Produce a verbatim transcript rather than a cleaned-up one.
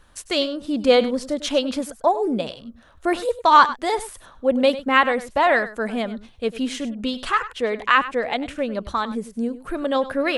thing he did was to change his own name, for he thought this would make matters better for him if he should be captured after entering upon his new criminal career.